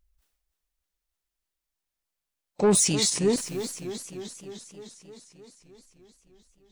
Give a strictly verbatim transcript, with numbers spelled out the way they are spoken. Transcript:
consiste